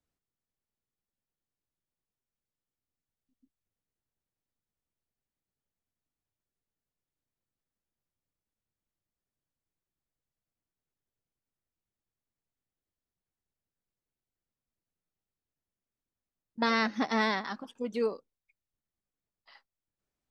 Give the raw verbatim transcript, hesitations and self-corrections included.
Nah, aku setuju.